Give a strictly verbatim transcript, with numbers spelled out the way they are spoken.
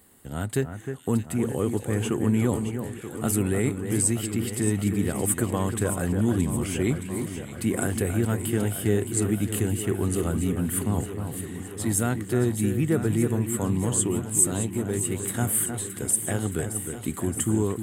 und die Europäische Union. Azoulay besichtigte die wiederaufgebaute Al-Nouri-Moschee, die Al-Tahira-Kirche sowie die Kirche Unserer Lieben Frau. Sie sagte, die Wiederbelebung von Mossul zeige, welche Kraft das Erbe, die Kultur